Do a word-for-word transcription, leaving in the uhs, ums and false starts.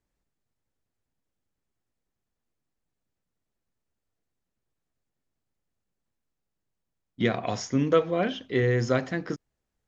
Ya aslında var. Ee, zaten kız